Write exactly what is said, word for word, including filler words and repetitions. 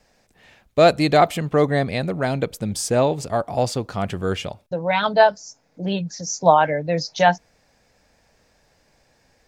But the adoption program and the roundups themselves are also controversial. The roundups lead to slaughter. There's just